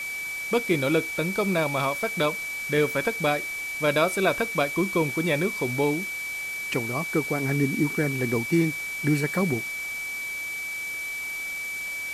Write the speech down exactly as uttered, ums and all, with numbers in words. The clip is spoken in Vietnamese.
Bất kỳ nỗ lực tấn công nào mà họ phát động đều phải thất bại, và đó sẽ là thất bại cuối cùng của nhà nước khủng bố. Trong đó, cơ quan an ninh Ukraine lần đầu tiên đưa ra cáo buộc